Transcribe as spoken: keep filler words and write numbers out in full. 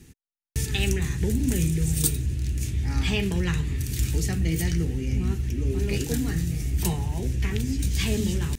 Em là bún mì đùi à. Thêm bộ lòng. Ủa sao đây ta lùi lùi kỹ của mình, cổ cánh thêm bộ lòng.